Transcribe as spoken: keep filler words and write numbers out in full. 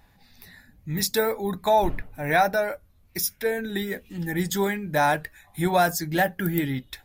Mister Woodcourt rather sternly rejoined that he was glad to hear it.